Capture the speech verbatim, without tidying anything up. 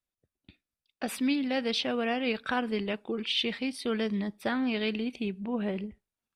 Asmi yella d acawrar yeqqar di lakul ccix-is ula d netta iɣil-it yebbuhel.